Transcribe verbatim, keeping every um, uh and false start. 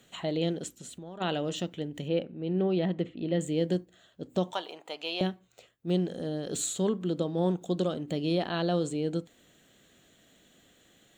حاليا استثمار على وشك الانتهاء منه يهدف إلى زيادة الطاقة الإنتاجية من الصلب لضمان قدرة إنتاجية أعلى وزيادة